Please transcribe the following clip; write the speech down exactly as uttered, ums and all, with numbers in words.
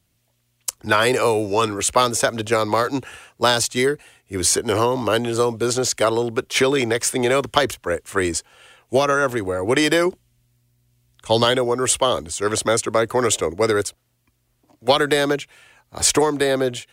nine oh one. Respond. This happened to John Martin last year. He was sitting at home, minding his own business, got a little bit chilly. Next thing you know, the pipes freeze. Water everywhere. What do you do? Call nine oh one Respond. ServiceMaster by Cornerstone. Whether it's water damage, uh, storm damage,